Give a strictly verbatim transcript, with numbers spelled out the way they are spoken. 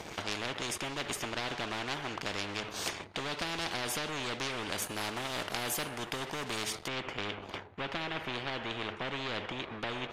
तहवील है, तो इसके अंदर इस्तिमरार का माना हम करेंगे। तो वकाना आज़र यबीउल असनाम, और आज़र बुतों को बेचते थे। वकाना फ़ी हादिहिल क़रियति बैत